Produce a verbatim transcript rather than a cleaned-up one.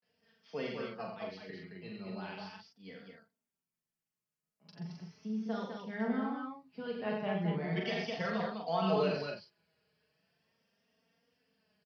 flavor of ice cream in the last year? A sea salt caramel? I feel like that's everywhere. But yes, caramel on the list.